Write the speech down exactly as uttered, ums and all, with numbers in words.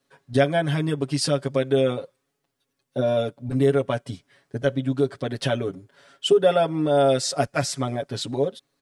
jangan hanya berkisar kepada uh, bendera parti, tetapi juga kepada calon. So dalam uh, atas semangat tersebut,